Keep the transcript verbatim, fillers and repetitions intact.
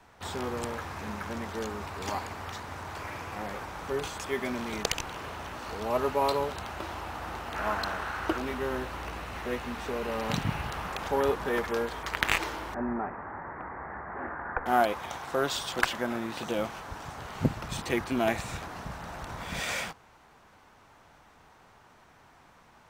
Soda and vinegar rock. Alright, first you're going to need a water bottle, uh, vinegar, baking soda, toilet paper, and a knife. Alright, first what you're going to need to do is take the knife,